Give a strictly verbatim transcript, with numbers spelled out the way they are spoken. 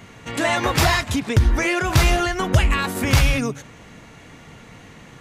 Glamour back, keep it real to real in the way I feel.